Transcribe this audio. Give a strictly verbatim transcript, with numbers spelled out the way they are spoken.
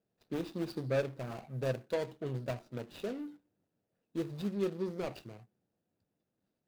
z pieśni Schuberta Der Tod und das Mädchen jest dziwnie dwuznaczna.